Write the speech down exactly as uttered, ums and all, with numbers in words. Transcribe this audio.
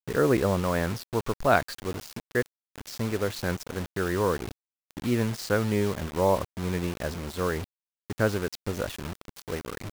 The early Illinoisans were perplexed with a secret and singular sense of inferiority to even so new and raw a community as Missouri because of its possession of slavery.